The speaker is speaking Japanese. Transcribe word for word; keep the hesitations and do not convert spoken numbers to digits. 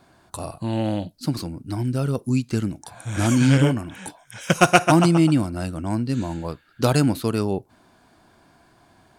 か、うん、そもそもなんであれは浮いてるのか、何色なのかアニメにはないがなんで漫画誰もそれを